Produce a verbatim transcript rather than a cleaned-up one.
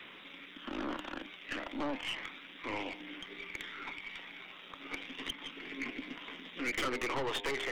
Much. Oh. I'm trying to get hold of Stacy.